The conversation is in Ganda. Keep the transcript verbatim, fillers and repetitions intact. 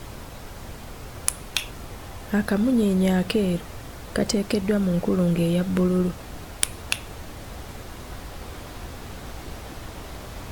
Akamunyeenya akeeru kateekeddwa mu nkulungo eya bbululu.